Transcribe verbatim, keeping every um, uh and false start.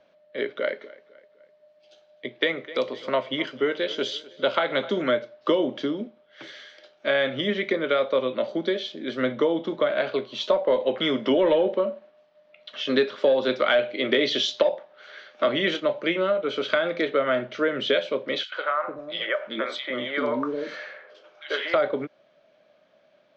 Even kijken. Ik denk dat het vanaf hier gebeurd is. Dus daar ga ik naartoe met go to. En hier zie ik inderdaad dat het nog goed is. Dus met go to kan je eigenlijk je stappen opnieuw doorlopen. Dus in dit geval zitten we eigenlijk in deze stap. Nou, hier is het nog prima. Dus waarschijnlijk is bij mijn trim zes wat misgegaan. Ja, dat zie je hier ook. Dus ga ik opnieuw